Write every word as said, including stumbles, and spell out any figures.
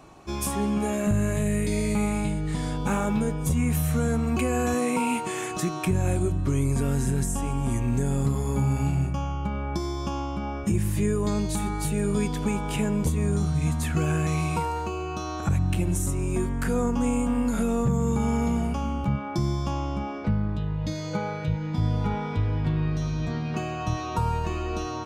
Tonight, I'm a different guy, the guy who brings us the thing you know. If you want to do it, we can do it right. I can see you coming home.